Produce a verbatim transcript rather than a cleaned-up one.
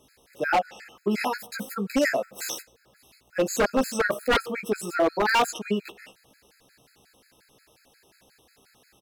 that we have to forgive. And so this is our fourth week. This is our last week